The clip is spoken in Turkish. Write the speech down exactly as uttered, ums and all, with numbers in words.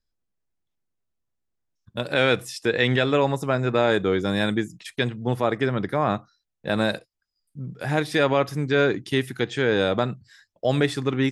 E- Evet işte engeller olması bence daha iyiydi o yüzden. Yani biz küçükken bunu fark edemedik ama yani her şeyi abartınca keyfi kaçıyor ya. Ben on beş yıldır